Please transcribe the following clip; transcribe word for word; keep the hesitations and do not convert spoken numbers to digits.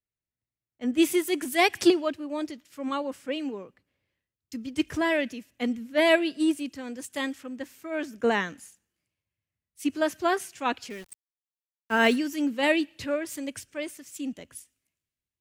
And this is exactly what we wanted from our framework, to be declarative and very easy to understand from the first glance. C plus plus structures uh, using very terse and expressive syntax.